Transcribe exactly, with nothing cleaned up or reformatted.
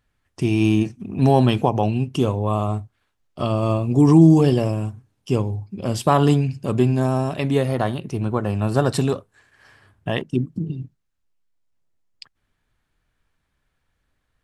Thì mua mấy quả bóng kiểu ờ, ờ, Guru hay là kiểu uh, Sparling ở bên ờ, en bi ây hay đánh ấy, thì mấy quả đấy nó rất là chất lượng. Đấy thì